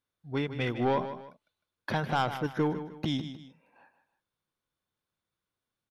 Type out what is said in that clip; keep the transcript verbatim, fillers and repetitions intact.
为美国堪萨斯州第